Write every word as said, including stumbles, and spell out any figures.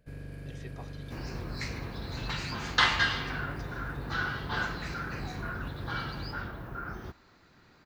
Elle fait partie du